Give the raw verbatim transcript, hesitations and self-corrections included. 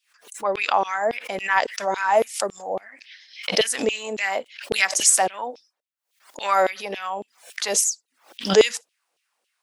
where we are and not thrive for more. It doesn't mean that we have to settle or, you know, just live